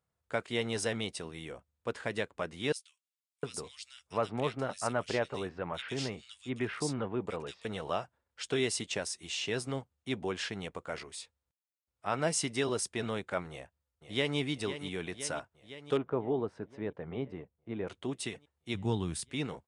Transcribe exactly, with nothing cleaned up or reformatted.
как я не заметил ее, подходя к подъезду. Возможно, она пряталась за машиной и бесшумно выбралась. Поняла, что я сейчас исчезну и больше не покажусь. Она сидела спиной ко мне. Я не видел ее лица, только волосы цвета меди или ртути и голую спину,